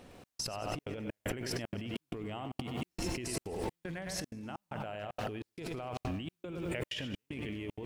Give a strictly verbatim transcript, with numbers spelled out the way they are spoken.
साथ ही अगर नेटफ्लिक्स ने अमेरिकी प्रोग्राम की इस किस्त को इंटरनेट से ना हटाया तो इसके खिलाफ लीगल एक्शन लेने के लिए वो